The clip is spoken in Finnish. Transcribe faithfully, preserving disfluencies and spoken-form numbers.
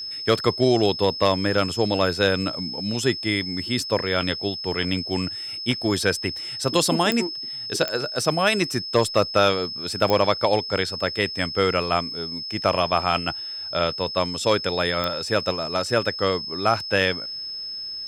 jotka kuuluu tuota, meidän suomalaiseen musiikkihistoriaan ja kulttuuriin niin kuin ikuisesti. Sä tuossa mainit, sä, sä mainitsit tuosta, että sitä voidaan vaikka olkkarissa tai keittiön pöydällä kitaraa vähän äh, tota, soitella ja sieltä, sieltäkö lähtee